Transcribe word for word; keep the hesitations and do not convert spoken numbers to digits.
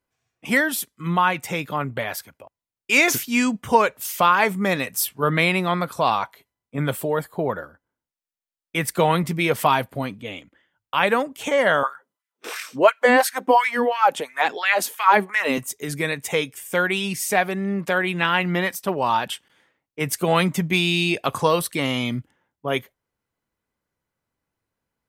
here's my take on basketball. If you put five minutes remaining on the clock in the fourth quarter, it's going to be a five-point game. I don't care what basketball you're watching. That last five minutes is going to take thirty-seven, thirty-nine minutes to watch. It's going to be a close game. Like,